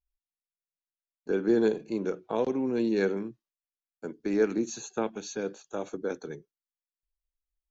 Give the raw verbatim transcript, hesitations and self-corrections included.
Der binne yn de ôfrûne jierren in pear lytse stappen set ta ferbettering.